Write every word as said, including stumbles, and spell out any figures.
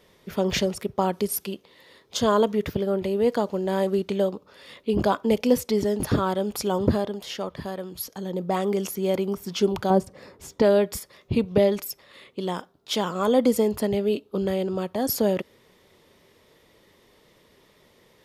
ఫంక్షన్స్కి, పార్టీస్కి చాలా బ్యూటిఫుల్గా ఉంటాయి. ఇవే కాకుండా వీటిలో ఇంకా నెక్లెస్ డిజైన్స్, హారమ్స్, లాంగ్ హారమ్స్, షార్ట్ హారమ్స్, అలానే bangles, ear rings, jhumkas, స్టర్ట్స్, hip belts, ఇలా చాలా డిజైన్స్ అనేవి ఉన్నాయన్నమాట. సో